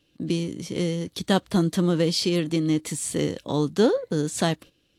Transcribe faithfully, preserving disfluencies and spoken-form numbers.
bir e, kitap tanıtımı ve şiir dinletisi oldu. E, Sarp